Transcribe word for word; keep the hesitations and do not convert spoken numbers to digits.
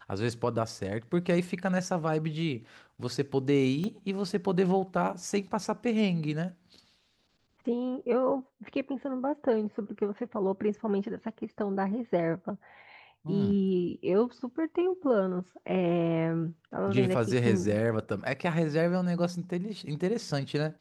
Às vezes pode dar certo, porque aí fica nessa vibe de você poder ir e você poder voltar sem passar perrengue, né? Sim, eu fiquei pensando bastante sobre o que você falou, principalmente dessa questão da reserva. Hum, E eu super tenho planos. É, tava de vendo aqui fazer que reserva também. É que a reserva é um negócio intelig- interessante, né?